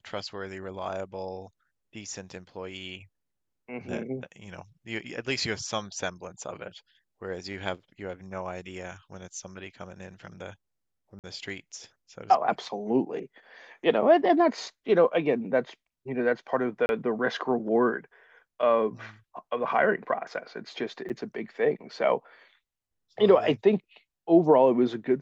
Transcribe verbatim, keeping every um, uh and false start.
trustworthy, reliable, decent employee. That, Mm-hmm. that, you know, you at least you have some semblance of it. Whereas you have you have no idea when it's somebody coming in from the from the streets, so to Oh, speak. absolutely. You know, and, and that's, you know, again, that's, you know, that's part of the the risk reward of Mm, of the hiring process. It's just it's a big thing. So, you know, I totally. think overall it was a good